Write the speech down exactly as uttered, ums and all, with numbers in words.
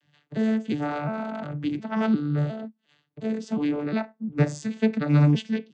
آآ فيها بيتعمل سَوِيّة والّا لأ، بس الفكرة إن أنا مش لاقي.